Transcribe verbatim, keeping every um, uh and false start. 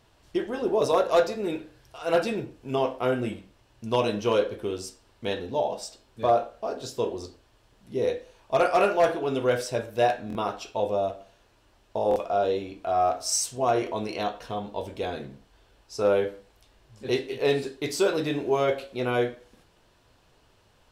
It really was. I, I didn't, and I didn't not only not enjoy it because Manly lost, yeah. but I just thought it was, yeah. I don't. I don't like it when the refs have that much of a, of a uh, sway on the outcome of a game. So, it, and it certainly didn't work. You know,